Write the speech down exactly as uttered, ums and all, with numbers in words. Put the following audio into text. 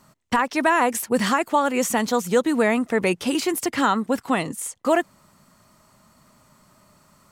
Pack your bags with high-quality essentials you'll be wearing for vacations to come with Quince. Go to